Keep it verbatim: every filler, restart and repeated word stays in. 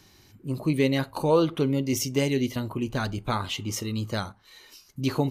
in cui viene accolto il mio desiderio di tranquillità, di pace, di serenità, di